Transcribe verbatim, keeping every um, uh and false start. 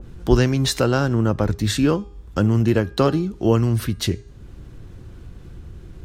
Podem instal·lar en una partició, en un directori o en un fitxer.